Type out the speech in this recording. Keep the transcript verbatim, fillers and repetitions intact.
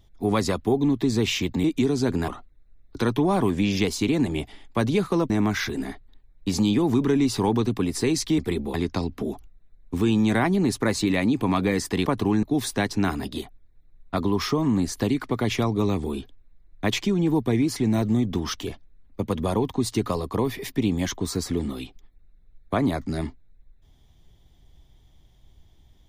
увозя погнутый защитный и разогнал. К тротуару, визжа сиренами, подъехала машина. Из нее выбрались роботы-полицейские и прибрали толпу. «Вы не ранены?» — спросили они, помогая старик-патрульнику встать на ноги. Оглушенный старик покачал головой. Очки у него повисли на одной дужке. По подбородку стекала кровь вперемешку со слюной. «Понятно».